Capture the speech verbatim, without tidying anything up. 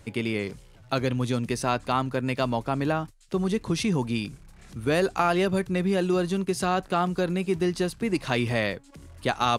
के लिए। अगर मुझे उनके साथ काम करने का मौका मिला तो मुझे खुशी होगी। वेल, आलिया भट्ट ने भी अल्लू अर्जुन के साथ काम करने की दिलचस्पी दिखाई है। क्या आप